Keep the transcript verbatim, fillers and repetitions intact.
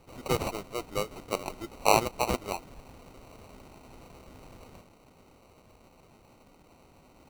tout à fait. Ça, c'est là, c'est un jeu de travers, par exemple.